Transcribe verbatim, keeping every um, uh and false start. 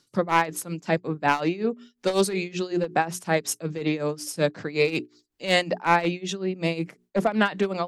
provide some type of value, those are usually the best types of videos to create. And I usually make, if I'm not doing a